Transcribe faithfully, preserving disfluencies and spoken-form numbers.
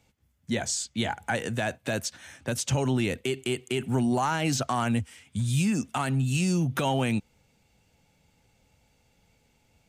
Yes. Yeah. I, that that's that's totally it. It it it relies on you on you going.